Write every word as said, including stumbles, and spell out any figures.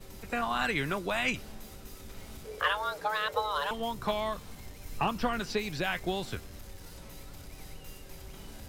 Get the hell out of here. No way. I don't want Garoppolo. I don't want Carr. I'm trying to save Zach Wilson.